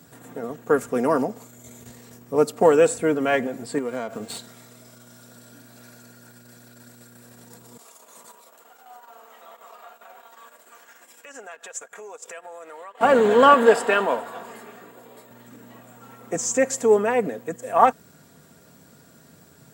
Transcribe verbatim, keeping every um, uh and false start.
you know, perfectly normal. But let's pour this through the magnet and see what happens. Isn't that just the coolest demo in the world? I love this demo. It sticks to a magnet. It's awesome.